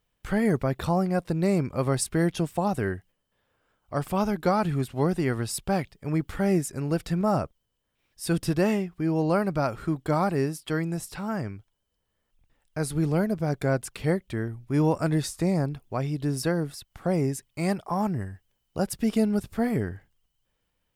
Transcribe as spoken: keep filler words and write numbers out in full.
Prayer by calling out the name of our spiritual Father, our Father God who is worthy of respect, and we praise and lift him up. So today we will learn about who God is during this time. As we learn about God's character, we will understand why he deserves praise and honor. Let's begin with prayer.